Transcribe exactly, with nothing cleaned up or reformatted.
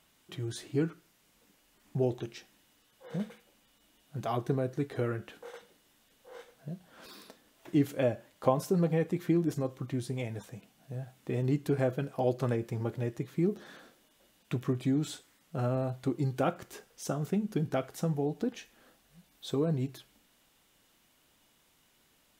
to use here voltage yeah? and ultimately current. Yeah? If a constant magnetic field is not producing anything, yeah? they need to have an alternating magnetic field to produce, uh, to induct something, to induct some voltage. So I need